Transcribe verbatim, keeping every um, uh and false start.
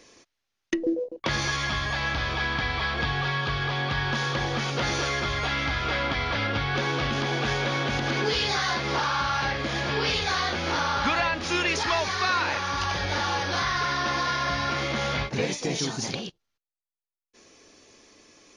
プレイステーションスリー